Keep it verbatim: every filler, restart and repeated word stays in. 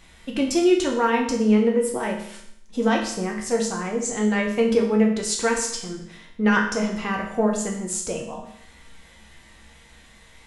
He continued to ride to the end of his life. He liked the exercise, and I think it would have distressed him not to have had a horse in his stable.